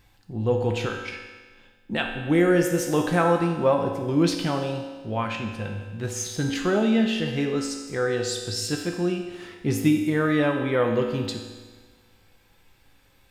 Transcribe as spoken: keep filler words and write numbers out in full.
Local church. Now, where is this locality? Well, it's Lewis County, Washington. The Centralia Chehalis area specifically is the area we are looking to